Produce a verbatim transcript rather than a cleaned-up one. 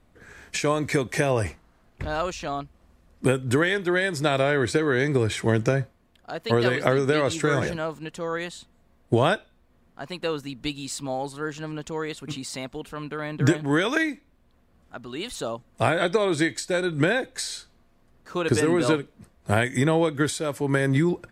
Sean killed Kelly. Uh, that was Sean. But Duran Duran's not Irish. They were English, weren't they? I think or that they, was the are they Biggie Australian version of Notorious. What? I think that was the Biggie Smalls version of Notorious, which he sampled from Duran Duran. Did, really? I believe so. I, I thought it was the extended mix. Could have been. There was Bill. a, I, you know what, Graceffo, man, you